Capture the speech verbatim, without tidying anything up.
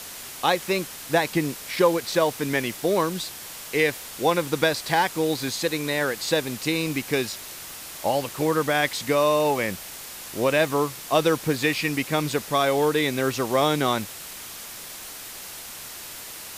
I think that can show itself in many forms. If one of the best tackles is sitting there at seventeen because all the quarterbacks go and whatever other position becomes a priority and there's a run on